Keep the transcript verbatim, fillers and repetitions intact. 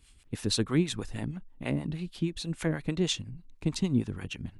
If this agrees with him, and he keeps in fair condition, continue the regimen.